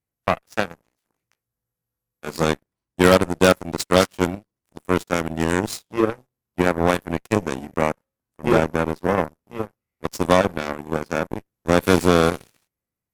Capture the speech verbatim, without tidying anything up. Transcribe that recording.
seventy. It's like you're out of the death and destruction for the first time in years. Yeah. You have a wife and a kid that you brought from yeah. Baghdad as well. Yeah. What's the vibe now? Are you guys happy? Life as a